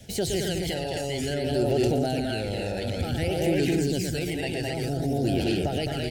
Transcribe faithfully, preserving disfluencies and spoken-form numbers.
Sur ce truc, c'est l'heure de votre mag. Il paraît que le douze neuf mai, les magasins vont mourir. Il paraît que